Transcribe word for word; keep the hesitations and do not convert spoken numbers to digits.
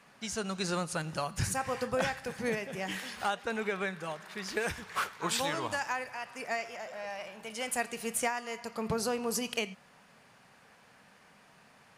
Ti sa nuk i zë vëndë sa më datë. Sa po të bëja këtë pyetje? Ata nuk e bëjmë datë. A mund inteligencë artificiale të kompozoj muzikë e